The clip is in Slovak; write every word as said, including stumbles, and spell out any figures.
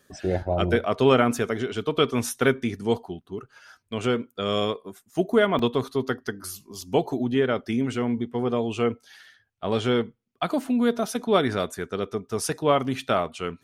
a, te, a tolerancia. Takže že toto je ten stred tých dvoch kultúr. No, že uh, Fukuyama do tohto tak, tak z, z boku udiera tým, že on by povedal, že ale že ako funguje tá sekularizácia, teda ten, ten sekulárny štát, že